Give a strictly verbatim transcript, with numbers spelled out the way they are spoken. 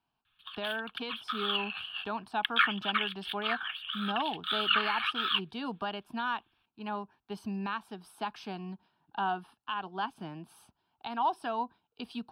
there are kids who don't suffer from gender dysphoria. No, they, they absolutely do. But it's not, you know, this massive section of adolescence. And also, if you